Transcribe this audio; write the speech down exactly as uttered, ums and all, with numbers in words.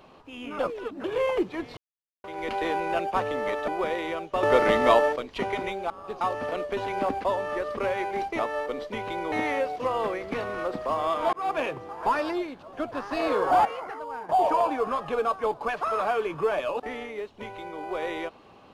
No, just packing it in and packing it away and buggering off and chickening out and pissing up home, yes, bravely up and sneaking away, is flowing in the spine. Oh, Robin! My liege, good to see you. Surely you have not given up your quest for the Holy Grail? He is sneaking away.